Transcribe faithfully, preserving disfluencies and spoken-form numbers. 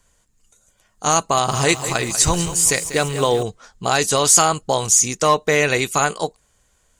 阿爸喺葵涌石蔭路買咗三磅士多啤梨返屋